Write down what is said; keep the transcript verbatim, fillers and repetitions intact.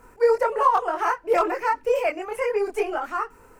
วิวจำลองเหรอคะเดี๋ยวนะคะที่เห็นนี่ไม่ใช่วิวจริงเหรอคะ